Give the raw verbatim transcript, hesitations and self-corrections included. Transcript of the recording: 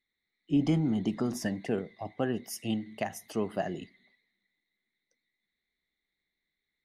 Eden Medical Center operates in Castro Valley.